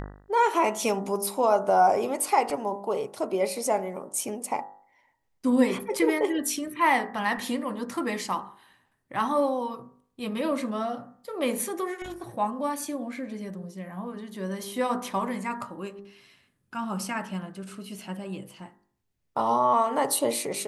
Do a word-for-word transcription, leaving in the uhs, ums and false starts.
那还挺不错的，因为菜这么贵，特别是像这种青菜。对，这边这个青菜本来品种就特别少，然后也没有什么，就每次都是黄瓜、西红柿这些东西，然后我就觉得需要调整一下口味。刚好夏天了，就出去采采野菜。哦，那确实是。